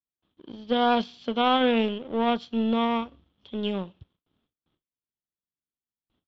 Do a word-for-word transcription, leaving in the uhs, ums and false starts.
The siren was not new.